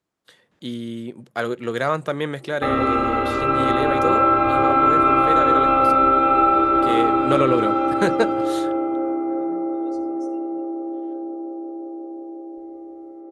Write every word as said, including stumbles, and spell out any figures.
Y al lograban también mezclar, eh, Shinji y el Eva y todo, iba a poder volver a ver a la esposa, que no lo logró.